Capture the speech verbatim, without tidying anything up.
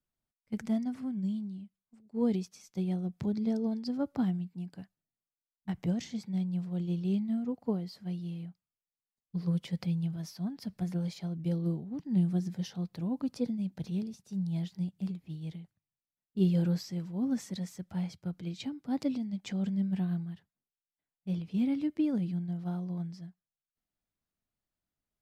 когда она в унынии, в горести стояла подле Алонзова памятника, опершись на него лилейную рукою своею. Луч утреннего солнца позлощал белую урну и возвышал трогательные прелести нежной Эльвиры. Ее русые волосы, рассыпаясь по плечам, падали на черный мрамор. Эльвира любила юного Алонза.